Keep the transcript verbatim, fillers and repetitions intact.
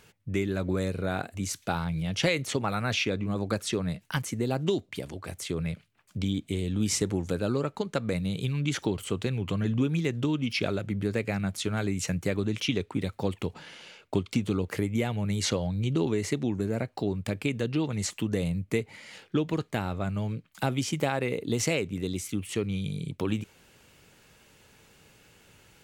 della guerra di Spagna. C'è insomma la nascita di una vocazione, anzi della doppia vocazione di eh, Luis Sepúlveda. Lo racconta bene in un discorso tenuto nel duemiladodici alla Biblioteca Nazionale di Santiago del Cile, qui raccolto col titolo Crediamo nei sogni, dove Sepúlveda racconta che da giovane studente lo portavano a visitare le sedi delle istituzioni politiche